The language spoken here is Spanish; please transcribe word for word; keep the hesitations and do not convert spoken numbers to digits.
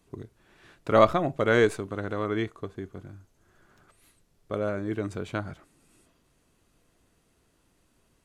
Porque trabajamos para eso, para grabar discos y para, para ir a ensayar.